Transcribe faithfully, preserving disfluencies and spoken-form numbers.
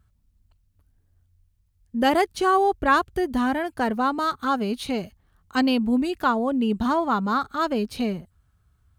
દરજ્જાઓ પ્રાપ્ત ધારણ કરવામાં આવે છે અને ભૂમિકાઓ નિભાવવામાં આવે છે.